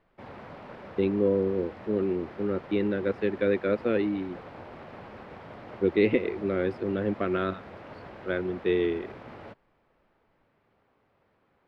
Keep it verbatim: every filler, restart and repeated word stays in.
Tengo un- una tienda acá cerca de casa y creo que una vez unas empanadas realmente